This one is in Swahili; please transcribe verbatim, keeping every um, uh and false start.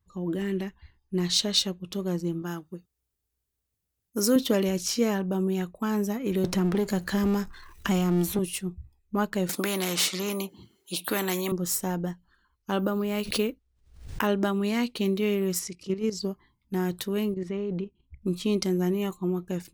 kutoka Uganda na Shasha kutoka Zimbabwe. Zuchu aliachia albamu ya kwanza iliyotambulika kama I Am Zuchu mwaka elfu mbili na ishirini ikiwa na nyimbo saba. Albamu yake albamu yake ndiyo iliyosikilizwa na watu wengi zaidi nchini Tanzania kwa mwaka elfu